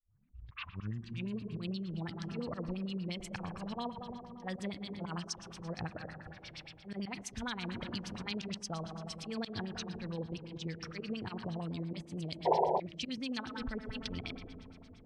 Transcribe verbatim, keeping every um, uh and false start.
when you want to or when you miss alcohol doesn't last forever. And the next time that you find yourself feeling uncomfortable because you're craving alcohol and you're missing it, you're choosing not to partake in it,